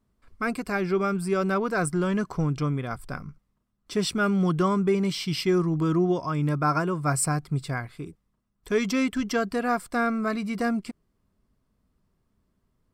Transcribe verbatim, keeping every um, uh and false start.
من که تجربم زیاد نبود از لاین کندرو میرفتم. چشمم مدام بین شیشه روبرو و آینه بغل و وسط میچرخید. تا یه جایی تو جاده رفتم ولی دیدم که